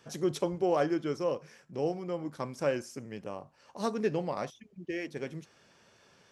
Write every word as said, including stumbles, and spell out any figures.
지금 정보 알려줘서 너무너무 감사했습니다. 아, 근데 너무 아쉬운 게 제가 지금